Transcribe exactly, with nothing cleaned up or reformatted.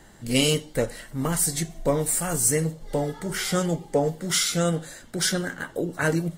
Guenta, massa de pão, fazendo pão, puxando o pão, puxando, puxando ali o